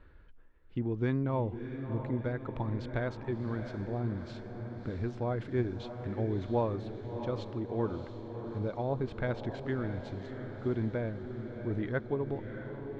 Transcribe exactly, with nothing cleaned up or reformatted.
He will then know, looking back upon his past ignorance and blindness, that his life is, and always was, justly ordered, and that all his past experiences, good and bad, were the equitable